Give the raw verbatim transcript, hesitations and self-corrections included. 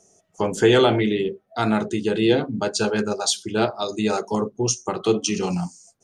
Quan feia la mili en artilleria vaig haver de desfilar el dia de Corpus per tot Girona.